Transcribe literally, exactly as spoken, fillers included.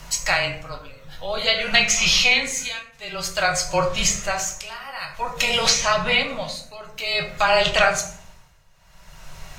cae el problema. Hoy hay una exigencia de los transportistas clara, porque lo sabemos, porque para el transporte